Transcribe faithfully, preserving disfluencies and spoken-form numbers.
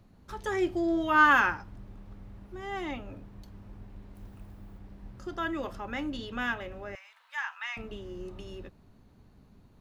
เข้าใจกูอ่ะแม่งคือตอนอยู่กับเขาแม่งดีมากเลยนุ้ยทุกอย่างแม่งดีดีแบบ